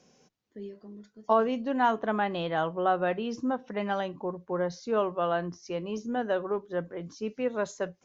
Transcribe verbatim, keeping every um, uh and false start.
O dit d'una altra manera, el blaverisme frena la incorporació al valencianisme de grups en principi receptius.